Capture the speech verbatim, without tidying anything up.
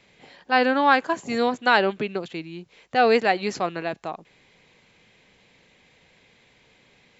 like I don't know why cause you know now I don't print notes already then I always like use from the laptop